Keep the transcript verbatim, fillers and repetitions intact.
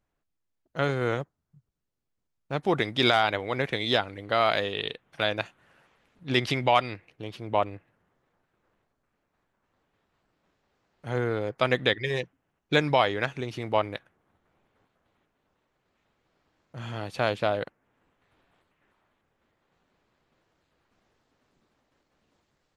เออแล้วพูดถึงกีฬาเนี่ยผมก็นึกถึงอีกอย่างหนึ่งก็ไอ้อะไรนะลิงชิงบอลลิงชิงบอลเออตอนเด็กๆนี่เล่นบ่อยอยู่นะลิงชิงบอลเนี่ยอ่าใช่ใช่